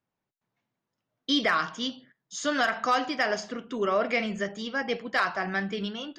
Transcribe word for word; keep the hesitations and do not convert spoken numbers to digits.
I dati sono raccolti dalla struttura organizzativa deputata al mantenimento